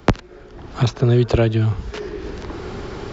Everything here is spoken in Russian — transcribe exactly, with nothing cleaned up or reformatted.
остановить радио